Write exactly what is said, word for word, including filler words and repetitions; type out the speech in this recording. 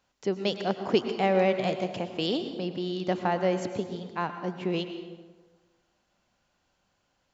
to make a quick errand at the cafe. Maybe the father is picking up a drink.